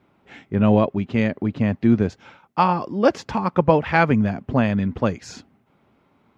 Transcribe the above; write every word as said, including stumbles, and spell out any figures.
you know what, we can't we can't do this. Uh, let's talk about having that plan in place.